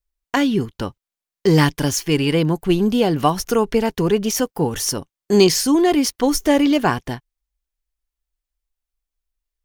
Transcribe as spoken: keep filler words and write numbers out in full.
Aiuto. La trasferiremo quindi al vostro operatore di soccorso. Nessuna risposta rilevata.